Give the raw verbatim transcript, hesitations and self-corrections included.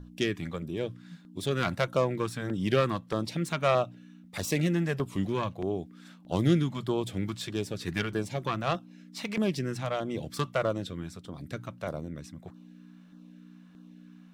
겪게 된 건데요. 우선은 안타까운 것은 이러한 어떤 참사가 발생했는데도 불구하고 어느 누구도 정부 측에서 제대로 된 사과나 책임을 지는 사람이 없었다라는 점에서 좀 안타깝다라는 말씀을 꼭